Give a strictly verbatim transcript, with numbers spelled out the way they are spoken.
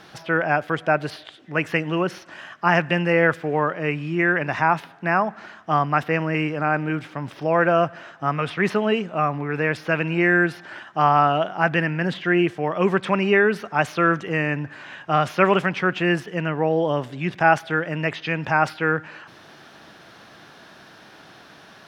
pastor at First Baptist Lake Saint Louis. I have been there for a year and a half now. Um, my family and I moved from Florida uh, most recently. Um, we were there seven years. Uh, I've been in ministry for over twenty years. I served in uh, several different churches in the role of youth pastor and next gen pastor.